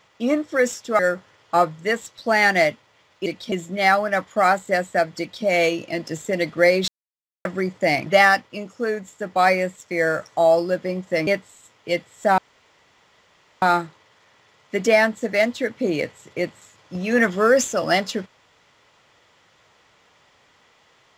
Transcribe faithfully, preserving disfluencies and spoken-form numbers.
infrastructure of this planet is now in a process of decay and disintegration. Everything that includes the biosphere, all living things. It's it's uh, uh, the dance of entropy. It's it's universal entropy.